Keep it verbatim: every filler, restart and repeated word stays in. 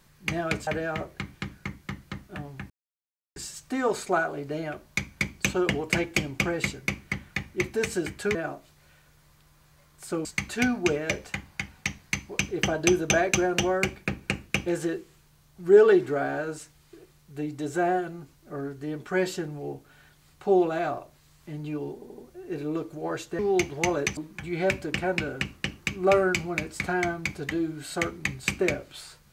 Now it's out. Um, it's still slightly damp, so it will take the impression. If this is too out, so it's too wet, if I do the background work, as it really dries, the design or the impression will pull out, and you'll it'll look washed out. While it, you have to kind of learn when it's time to do certain steps.